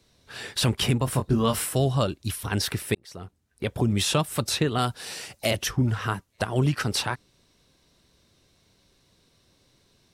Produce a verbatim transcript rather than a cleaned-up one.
som kæmper for bedre forhold i franske fængsler. Ja, Brune Missop fortæller, at hun har daglig kontakt